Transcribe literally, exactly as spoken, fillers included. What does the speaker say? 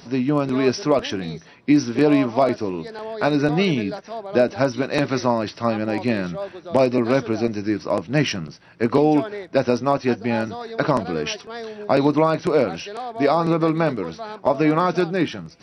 The U N restructuring is very vital and is a need that has been emphasized time and again by the representatives of nations, a goal that has not yet been accomplished. I would like to urge the honorable members of the United Nations